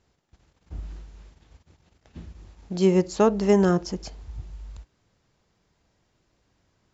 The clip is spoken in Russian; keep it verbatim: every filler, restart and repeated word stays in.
девятьсот двенадцать